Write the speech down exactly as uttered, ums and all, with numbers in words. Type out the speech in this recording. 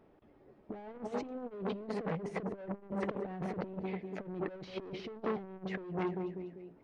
Wallenstein made use of his subordinates' capacity for negotiation and intrigue.